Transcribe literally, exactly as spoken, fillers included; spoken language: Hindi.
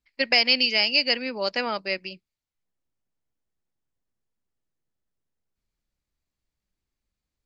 फिर पहने नहीं जाएंगे, गर्मी बहुत है वहां पे अभी।